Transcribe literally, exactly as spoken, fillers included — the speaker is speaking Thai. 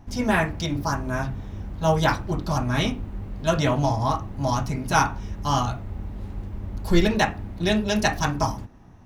ที่แมนกินฟันนะเราอยากอุดก่อนไหมแล้วเดี๋ยวหมอหมอถึงจะเอ่อคุยเรื่องดัดเรื่องเรื่องจัดฟันต่อ